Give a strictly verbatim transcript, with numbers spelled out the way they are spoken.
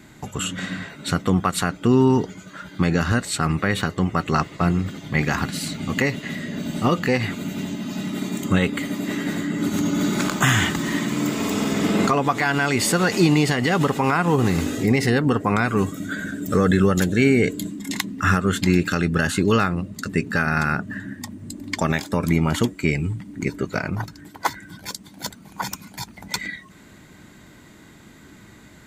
fokus seratus empat puluh satu megahertz sampai seratus empat puluh delapan megahertz. Oke. Oke. Baik. Kalau pakai analiser ini saja berpengaruh nih. Ini saja berpengaruh. Kalau di luar negeri harus dikalibrasi ulang ketika konektor dimasukin gitu kan.